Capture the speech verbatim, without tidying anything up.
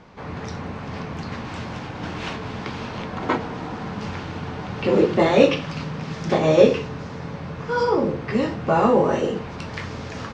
Can we bake? Bake. Oh, good boy.